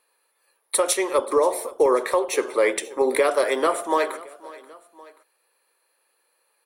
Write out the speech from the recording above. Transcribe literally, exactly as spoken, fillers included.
Touching a broth or a culture plate will gather enough micro